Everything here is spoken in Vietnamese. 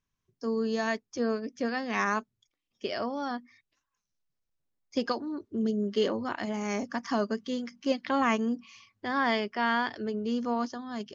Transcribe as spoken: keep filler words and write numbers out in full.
Tôi ờ, chưa chưa có gặp, kiểu ờ, thì cũng mình kiểu gọi là có thờ có kiêng có kiêng có lành, đó rồi có mình đi vô xong rồi